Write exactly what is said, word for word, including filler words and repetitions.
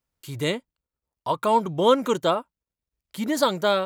कितें? अकावंट बंद करता? कितें सांगता?